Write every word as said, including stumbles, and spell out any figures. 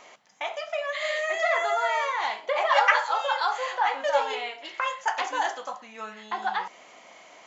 anything fake one meh actually I don't know eh that's why I also I also I thought to tell eh we find excuses to talk to you only